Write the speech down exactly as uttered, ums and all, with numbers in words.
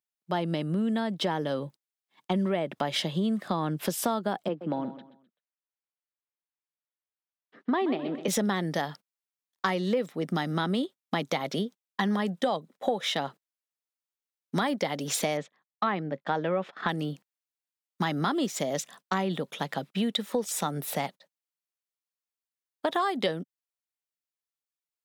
by Maimoona Jallow and read by Shaheen Khan for Saga Egmont. My name is Amanda. I live with my mummy, my daddy, and my dog, Portia. My daddy says I'm the colour of honey. My mummy says I look like a beautiful sunset. But I don't.